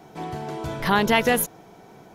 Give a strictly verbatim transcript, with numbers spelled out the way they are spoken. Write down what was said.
Contact us